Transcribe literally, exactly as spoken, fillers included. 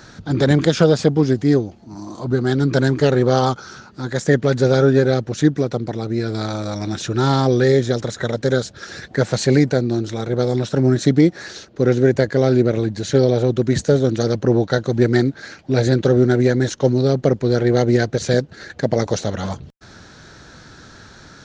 Entenem que això ha de ser positiu. Òbviament entenem que arribar a Castell-Platja d'Aro ja era possible, tant per la via de, de la Nacional, l'Eix i altres carreteres que faciliten doncs, l'arribada al nostre municipi, però és veritat que la liberalització de les autopistes doncs, ha de provocar que, òbviament, la gent trobi una via més còmoda per poder arribar via A P set cap a la Costa Brava.